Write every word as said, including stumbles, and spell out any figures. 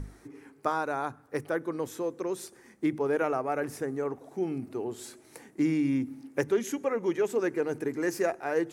para estar con nosotros y poder alabar al Señor juntos. Y estoy súper orgulloso de que nuestra iglesia ha hecho